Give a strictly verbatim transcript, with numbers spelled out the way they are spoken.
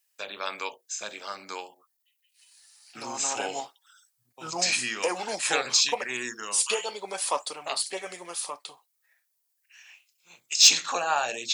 Sta arrivando, sta arrivando l'U F O. No, no, Oddio, è un U F O. Non ci come... credo. Spiegami com'è fatto, Remo, ah. spiegami com'è fatto. È circolare,